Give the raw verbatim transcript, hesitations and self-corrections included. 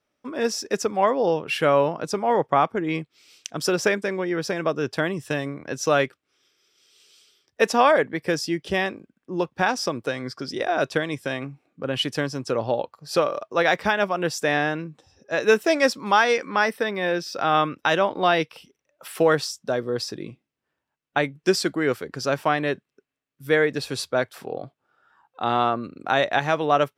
It's it's a Marvel show. It's a Marvel property. Um, so the same thing what you were saying about the attorney thing. It's like, it's hard because you can't look past some things because, yeah, attorney thing. But then she turns into the Hulk. So, like, I kind of understand. Uh, the thing is, my my thing is, um, I don't like forced diversity. I disagree with it because I find it very disrespectful. Um, I, I have a lot of